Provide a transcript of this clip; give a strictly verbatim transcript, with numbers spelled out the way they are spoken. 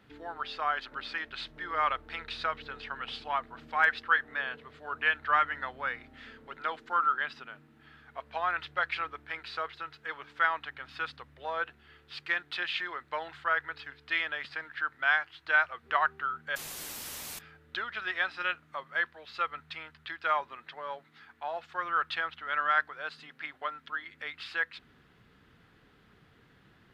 former size and proceeded to spew out a pink substance from his slot for five straight minutes before then driving away, with no further incident. Upon inspection of the pink substance, it was found to consist of blood, skin tissue, and bone fragments whose D N A signature matched that of Doctor S. Due to the incident of April seventeenth, two thousand twelve, all further attempts to interact with S C P one three eight six